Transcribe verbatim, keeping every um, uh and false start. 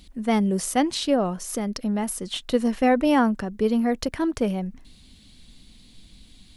Then Lucentio sent a message to the fair Bianca bidding her to come to him.